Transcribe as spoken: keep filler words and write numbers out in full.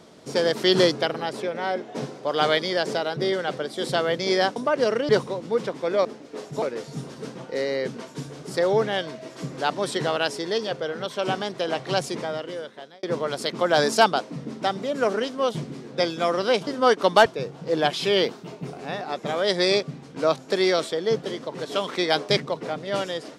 Ese desfile internacional por la avenida Sarandí, una preciosa avenida, con varios ríos, con muchos colores. Eh, se unen la música brasileña, pero no solamente la clásica de Río de Janeiro con las escuelas de samba, también los ritmos del nordeste, y combate el axé, eh, a través de los tríos eléctricos, que son gigantescos camiones